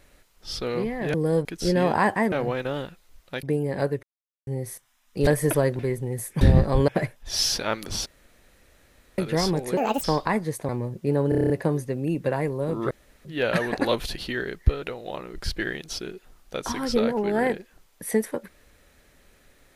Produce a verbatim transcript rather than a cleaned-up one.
So Yeah, yeah, I love, I could you see know, it. I, I Yeah, love why not? I being in other business. Unless it's like business, you know, unless s- I'm the s- like that is drama too. solely. I just don't, I just drama, you know, when it comes to me, but I love R- drama. Yeah, I would love to hear it, but I don't want to experience it. That's Oh, you know exactly what? right. Since what